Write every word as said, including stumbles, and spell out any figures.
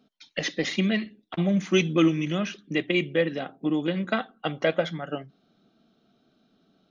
Espècimen amb un fruit voluminós de pell verda groguenca amb taques marrons.